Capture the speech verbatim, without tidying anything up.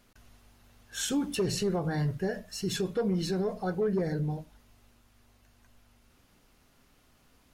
Successivamente si sottomisero a Guglielmo.